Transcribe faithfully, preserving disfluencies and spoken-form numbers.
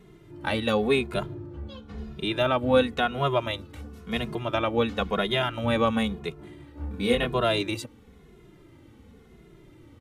Ahí la ubica y da la vuelta nuevamente. Miren cómo da la vuelta por allá nuevamente. Viene por ahí, dice